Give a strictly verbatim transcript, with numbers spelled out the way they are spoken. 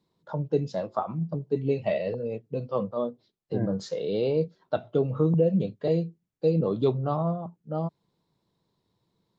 thông tin sản phẩm, thông tin liên hệ đơn thuần thôi, thì Ừm. mình sẽ tập trung hướng đến những cái cái nội dung nó nó